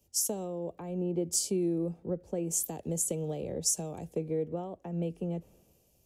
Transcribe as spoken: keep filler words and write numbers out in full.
So I needed to replace that missing layer. So I figured, well, I'm making a